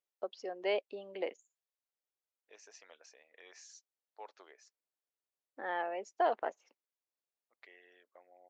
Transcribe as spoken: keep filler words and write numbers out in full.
Opción D, inglés. Esta sí me la sé, es portugués. A ver, estaba fácil. Ok, vamos